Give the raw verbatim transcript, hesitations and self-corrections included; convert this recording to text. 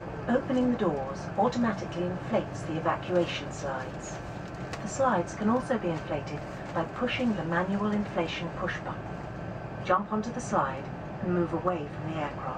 Opening the doors automatically inflates the evacuation slides. The slides can also be inflated by pushing the manual inflation push button. Jump onto the slide and move away from the aircraft.